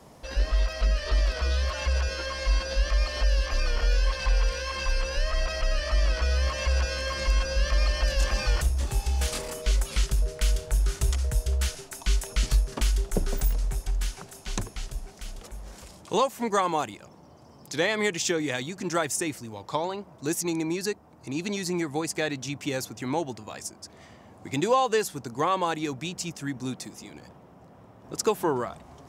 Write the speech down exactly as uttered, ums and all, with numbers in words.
Hello from Grom Audio. Today I'm here to show you how you can drive safely while calling, listening to music, and even using your voice-guided G P S with your mobile devices. We can do all this with the Grom Audio B T three Bluetooth unit. Let's go for a ride.